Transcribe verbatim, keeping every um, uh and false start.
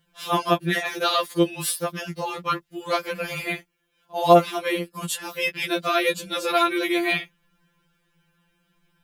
ہم اپنے اہداف کو مستقل طور پر پورا کر رہے ہیں اور ہمیں کچھ حقیقی نتائج نظر آنے لگے ہیں۔